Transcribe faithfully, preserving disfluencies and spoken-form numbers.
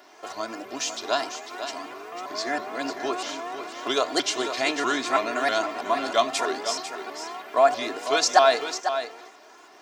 I'm in the bush today. Because we're, we're in the bush. We got literally kangaroos running around among the gum trees. Right here, the first day.